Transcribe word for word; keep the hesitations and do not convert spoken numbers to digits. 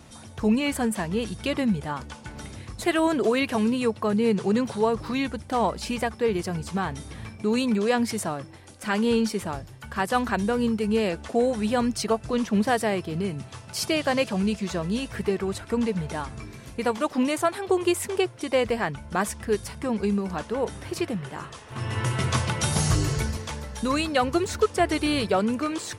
동일선상에 있게 됩니다. 새로운 오 일 격리 요건은 오는 구월 구일부터 시작될 예정이지만 노인 요양시설, 장애인 시설, 가정간병인 등의 고위험 직업군 종사자에게는 칠 일간의 격리 규정이 그대로 적용됩니다. 더불어 국내선 항공기 승객들에 대한 마스크 착용 의무화도 폐지됩니다. 노인 연금 수급자들이 연금 수,